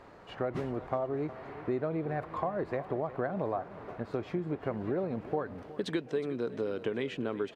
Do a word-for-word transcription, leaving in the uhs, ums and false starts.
struggling with poverty. They don't even have cars. They have to walk around a lot. And so shoes become really important. It's a good thing that the donation numbers